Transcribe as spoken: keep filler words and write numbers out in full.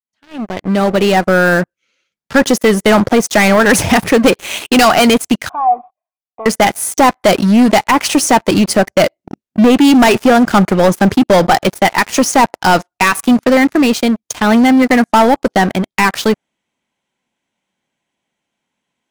time, but nobody ever purchases. They don't place giant orders after they, you know, and it's because there's that step that you, the extra step that you took that maybe might feel uncomfortable to some people, but it's that extra step of asking for their information, telling them you're going to follow up with them, and actually